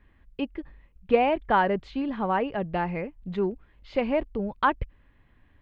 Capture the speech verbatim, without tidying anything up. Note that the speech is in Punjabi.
ਇੱਕ ਗ਼ੈਰ ਕਾਰਜਸ਼ੀਲ ਹਵਾਈ ਅੱਡਾ ਹੈ ਜੋ ਸ਼ਹਿਰ ਤੋਂ ਅੱਠ